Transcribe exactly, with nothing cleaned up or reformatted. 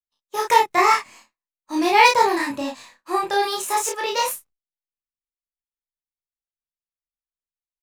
よかった。褒められたのなんて本当に久しぶりです。